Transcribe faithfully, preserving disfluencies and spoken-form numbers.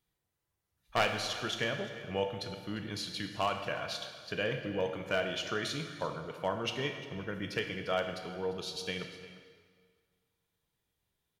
Hi, this is Chris Campbell, and welcome to the Food Institute podcast. Today, we welcome Thaddeus Tracy, partner with Farmers Gate, and we're going to be taking a dive into the world of sustainable